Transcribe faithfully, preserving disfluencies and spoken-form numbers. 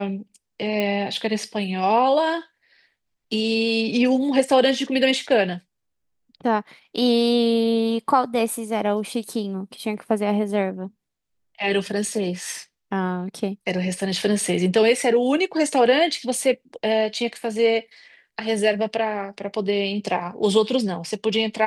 é, acho que era espanhola e, e um restaurante de comida mexicana. Tá. E qual desses era o chiquinho que tinha que fazer a reserva? Era o francês. Ah, ok. Era o restaurante francês. Então, esse era o único restaurante que você é, tinha que fazer a reserva para para poder entrar. Os outros não. Você podia entrar